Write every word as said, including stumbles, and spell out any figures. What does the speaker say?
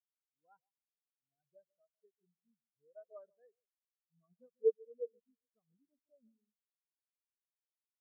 वा, माझ्या स्टॉकच्या किमती जोरात वाढतायत. माझ्या पोर्टफोलिओ साठी चांगली गोष्ट आहे.